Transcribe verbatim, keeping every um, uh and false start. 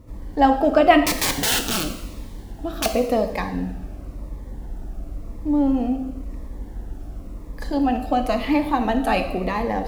แล้วกูก็ดันว่าเขาไปเจอกันมึงคือมันควรจะให้ความมั่นใจกูได้แล้ว